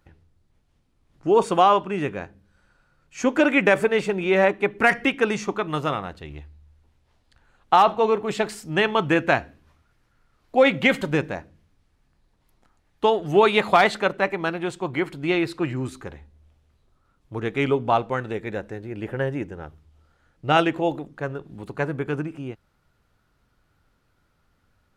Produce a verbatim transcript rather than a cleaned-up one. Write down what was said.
وہ ثواب اپنی جگہ ہے. شکر کی ڈیفینیشن یہ ہے کہ پریکٹیکلی شکر نظر آنا چاہیے. آپ کو اگر کوئی شخص نعمت دیتا ہے, کوئی گفٹ دیتا ہے, تو وہ یہ خواہش کرتا ہے کہ میں نے جو اس کو گفٹ دیا اس کو یوز کرے. مجھے کئی لوگ بال پوائنٹ دے کے جاتے ہیں, جی لکھنا ہے جی اتنا, نہ لکھو, وہ تو کہتے بے قدری کی ہے.